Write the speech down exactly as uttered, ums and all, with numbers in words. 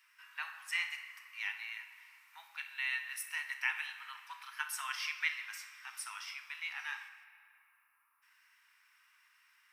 لو زادت يعني ممكن نتعامل من القطر خمسة وعشرين مللي، بس خمسة وعشرين مللي. انا